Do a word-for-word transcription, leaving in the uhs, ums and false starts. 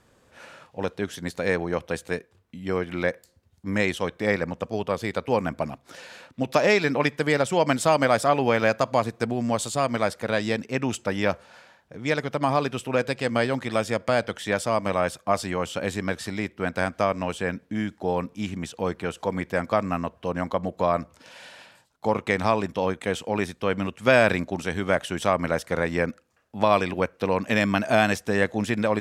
Olette yksi niistä E U-johtajista, joille May soitti eilen, mutta puhutaan siitä tuonnempana. Mutta eilen olitte vielä Suomen saamelaisalueilla ja tapasitte muun muassa saamelaiskäräjien edustajia. Vieläkö tämä hallitus tulee tekemään jonkinlaisia päätöksiä saamelaisasioissa, esimerkiksi liittyen tähän taannoiseen Y K:n ihmisoikeuskomitean kannanottoon, jonka mukaan korkein hallinto-oikeus olisi toiminut väärin, kun se hyväksyi saamelaiskäräjien vaaliluetteloon enemmän äänestäjiä, kun sinne oli